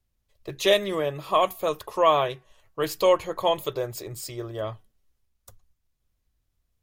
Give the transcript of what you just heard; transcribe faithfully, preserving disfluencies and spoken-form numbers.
The genuine, heartfelt cry restored her confidence in Celia.